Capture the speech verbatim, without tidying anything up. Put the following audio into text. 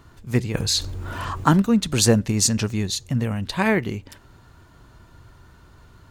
videos. I'm going to present these interviews in their entirety